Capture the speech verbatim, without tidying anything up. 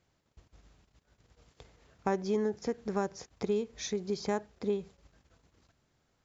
одиннадцать двадцать три шестьдесят три